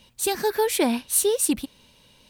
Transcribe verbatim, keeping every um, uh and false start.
先喝口水，歇息片。